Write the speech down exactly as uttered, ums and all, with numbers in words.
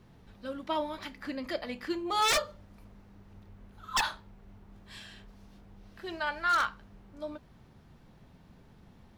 แล้วรู้เปล่าว่าคืนนั้นเกิดอะไรขึ้นมึงคืนนั้นน่ะลม